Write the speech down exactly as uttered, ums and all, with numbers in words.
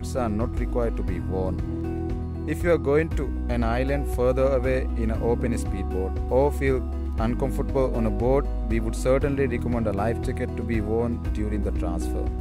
are not required to be worn. If you are going to an island further away in an open speedboat or feel uncomfortable on a boat, we would certainly recommend a life jacket to be worn during the transfer.